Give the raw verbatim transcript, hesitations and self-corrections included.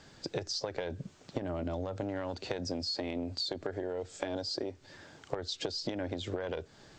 it's like a, you know, an eleven-year-old kid's insane superhero fantasy, or it's just, you know, he's read a